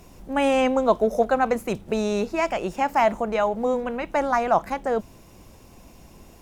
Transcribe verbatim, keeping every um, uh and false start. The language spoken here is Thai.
เมย์มึงกับกูคบกันมาเป็นสิบปีเฮี้ยกับอีกแค่แฟนคนเดียวมึงมันไม่เป็นไรหรอกแค่เจอ